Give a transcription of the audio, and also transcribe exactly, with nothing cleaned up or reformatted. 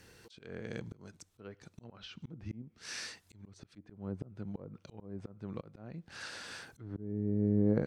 שבאמת פרק ממש מדהים, אם לא צפיתם או האזנתם, או האזנתם לו עדיין, ו...